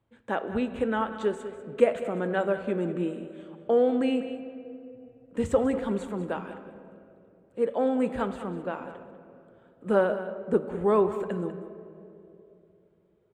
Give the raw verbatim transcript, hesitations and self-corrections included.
that we cannot just get from another human being. Only, this only comes from God. It only comes from God. The, the growth and the